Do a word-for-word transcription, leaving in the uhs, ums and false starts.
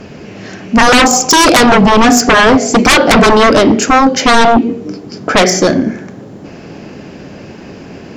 Velocity and Ravina Square, Siglap Avenue and Cho Chang Crescent.